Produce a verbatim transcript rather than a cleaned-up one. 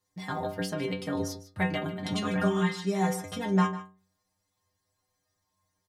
hell for somebody that kills pregnant women and children. Oh my gosh, yes. I can imagine.